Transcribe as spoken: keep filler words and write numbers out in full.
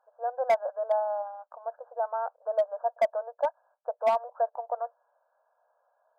de la, de la, ¿cómo es que se llama? De la Iglesia Católica, que toda mujer con conocimiento